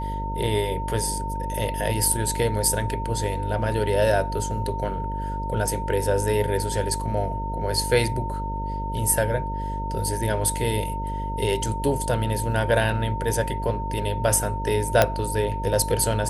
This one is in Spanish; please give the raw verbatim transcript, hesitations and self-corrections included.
Eh, pues eh, hay estudios que demuestran que poseen la mayoría de datos junto con, con las empresas de redes sociales como, como es Facebook, Instagram. Entonces digamos que eh, YouTube también es una gran empresa que contiene bastantes datos de, de las personas